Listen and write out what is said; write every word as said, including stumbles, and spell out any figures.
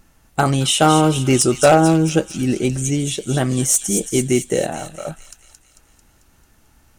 En échange des otages, il exige l'amnistie et des terres.